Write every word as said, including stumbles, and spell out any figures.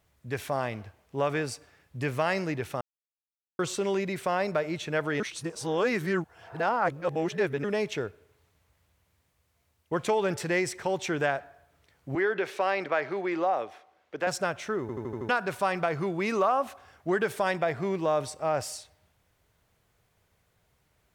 defined. Love is divinely defined. Personally defined by each and every nature. We're told in today's culture that we're defined by who we love, but that's not true. We're not defined by who we love, we're defined by who loves us.